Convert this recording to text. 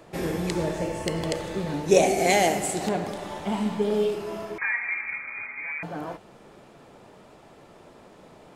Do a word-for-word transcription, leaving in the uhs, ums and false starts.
You guys extended, you know. Yes. And they. About